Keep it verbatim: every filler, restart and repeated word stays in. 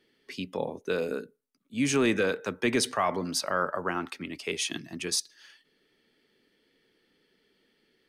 people. The usually the the biggest problems are around communication and just